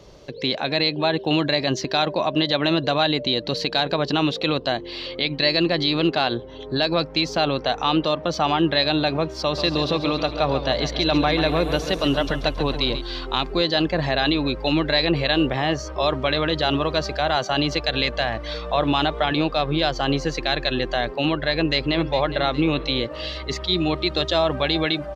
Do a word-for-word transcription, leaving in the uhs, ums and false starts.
सकती है। अगर एक बार कोमो ड्रैगन शिकार को अपने जबड़े में दबा लेती है तो शिकार का बचना मुश्किल होता है। एक ड्रैगन का जीवन काल लगभग तीस साल होता है। आमतौर पर सामान्य ड्रैगन लगभग सौ से दो सौ किलो तक का होता है। इसकी लंबाई लगभग दस से पंद्रह फीट तक होती है। आपको ये जानकर हैरानी होगी, कोमो ड्रैगन हिरन, भैंस और बड़े बड़े जानवरों का शिकार आसानी से कर लेता है और मानव प्राणियों का भी आसानी से शिकार कर लेता है। कोमो ड्रैगन देखने में बहुत डरावनी होती है। इसकी मोटी त्वचा और बड़ी बड़ी